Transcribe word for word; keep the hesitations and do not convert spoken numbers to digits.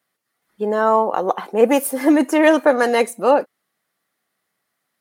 You know, a lo maybe it's material for my next book.